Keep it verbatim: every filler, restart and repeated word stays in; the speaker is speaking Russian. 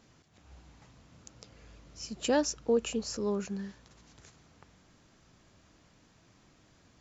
сейчас очень сложное